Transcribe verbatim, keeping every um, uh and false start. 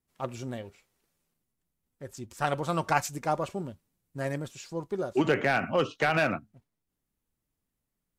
από τους νέους. Έτσι, θα είναι πώς να είναι ο Κάτσιντι κάπου, ας πούμε. Να είναι μέσα στους Four Pillars. Ούτε καν, όχι, κανένα.